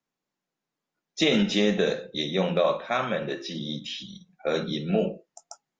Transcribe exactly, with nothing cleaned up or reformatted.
间接地也用到它们的记忆体和萤幕